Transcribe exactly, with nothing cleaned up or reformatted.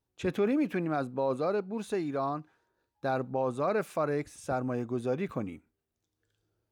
چطوری میتونیم از بازار بورس ایران در بازار فارکس سرمایه گذاری کنیم؟